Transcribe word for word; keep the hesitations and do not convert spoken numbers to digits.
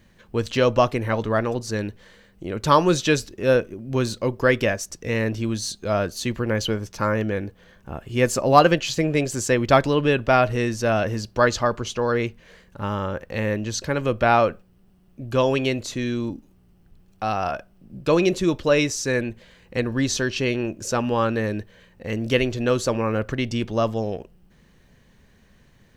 with Joe Buck and Harold Reynolds. And, you know, Tom was just uh, was a great guest, and he was uh, super nice with his time, and uh, he had a lot of interesting things to say. We talked a little bit about his uh, his Bryce Harper story, uh, and just kind of about going into uh, going into a place and and researching someone and and getting to know someone on a pretty deep level.